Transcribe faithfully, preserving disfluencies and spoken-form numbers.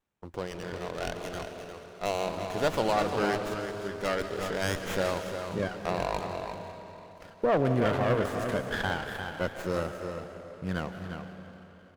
from playing there and all that, you know. Um, because that's a lot of birds regardless, right? So, yeah. Um, well, when your harvest is cut in half, that's, uh, you know, you know.